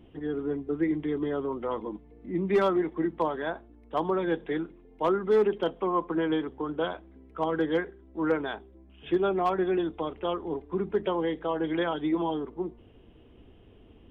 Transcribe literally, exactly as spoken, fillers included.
என்பது இன்றியமையாது ஒன்றாகும். இந்தியாவில் குறிப்பாக தமிழகத்தில் பல்வேறு தட்பவெப்ப நிலையில் கொண்ட காடுகள் உள்ளன. சில நாடுகளில் பார்த்தால் ஒரு குறிப்பிட்ட வகை காடுகளே அதிகமாக இருக்கும்.